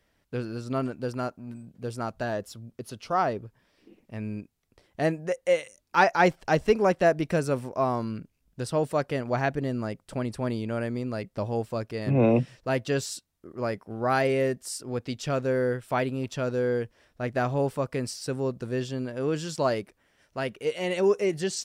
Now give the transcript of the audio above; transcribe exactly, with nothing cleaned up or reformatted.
There's there's none there's not there's not that. It's it's a tribe, and and th- it, I I I think like that because of um this whole fucking what happened in like twenty twenty. You know what I mean? Like the whole fucking mm-hmm. like just like riots with each other, fighting each other, like that whole fucking civil division. It was just like like it, and it it just